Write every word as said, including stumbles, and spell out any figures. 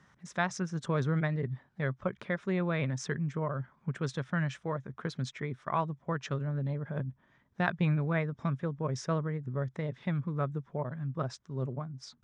As fast as the toys were mended, they were put carefully away in a certain drawer, which was to furnish forth a Christmas tree for all the poor children of the neighborhood, that being the way the Plumfield boys celebrated the birthday of Him who loved the poor and blessed the little ones.